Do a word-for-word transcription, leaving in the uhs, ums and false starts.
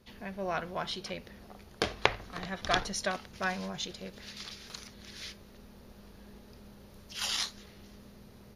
I have a lot of washi tape. I have got to stop buying washi tape.